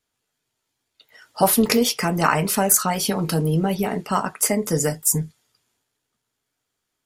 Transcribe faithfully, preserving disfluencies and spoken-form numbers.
Hoffentlich kann der einfallsreiche Unternehmer hier ein paar Akzente setzen.